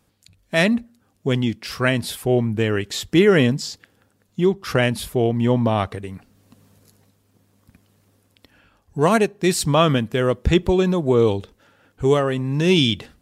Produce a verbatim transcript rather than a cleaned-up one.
And when you transform their experience, you'll transform your marketing. Right at this moment, there are people in the world who are in need